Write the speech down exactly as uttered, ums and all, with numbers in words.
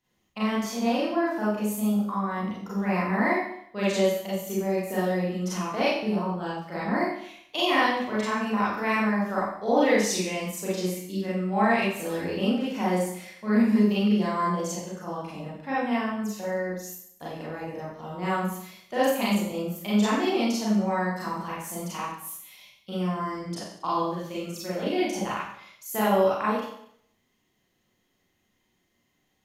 And today we're focusing on grammar, which is a super exhilarating topic. We all love grammar. And we're talking about grammar for older students, which is even more exhilarating because we're moving beyond the typical kind of pronouns, verbs, like irregular pronouns, those kinds of things, and jumping into more complex syntax and all of the things related to that. So I